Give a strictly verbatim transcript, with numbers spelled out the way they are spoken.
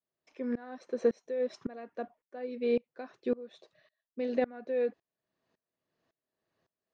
Viieteistkümneaastasest tööst mäletab Taivi kaht juhust, mil tema tööd